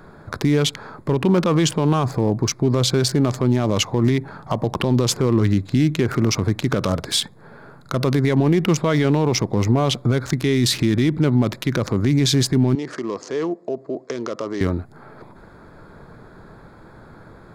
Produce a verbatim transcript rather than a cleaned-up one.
κτίας, προτού μεταβεί στον Άθο, όπου σπούδασε στην Αυθονιάδα Σχολή, αποκτώντας θεολογική και φιλοσοφική κατάρτιση. Κατά τη διαμονή του στο Άγιον Όρος ο Κοσμάς δέχθηκε ισχυρή πνευματική καθοδήγηση στη Μονή Φιλοθέου, όπου εγκαταβίωνε.